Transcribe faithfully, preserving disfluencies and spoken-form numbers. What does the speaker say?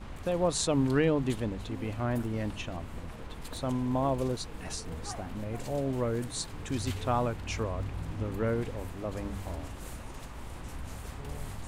There was some real divinity behind the enchantment, some marvelous essence that made all roads to Zitala trod, the road of loving all.